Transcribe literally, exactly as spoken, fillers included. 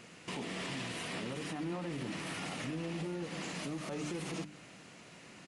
വളരെ ക്ഷമയോടെ ഇരിക്കും. അതിനു മുമ്പ് പൈസ എടുത്തിട്ട്